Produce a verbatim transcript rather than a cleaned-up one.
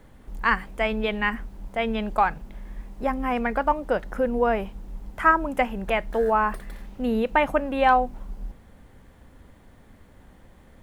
อ่ะใจเย็นนะใจเย็นก่อนยังไงมันก็ต้องเกิดขึ้นเว้ยถ้ามึงจะเห็นแก่ตัวหนีไปคนเดียว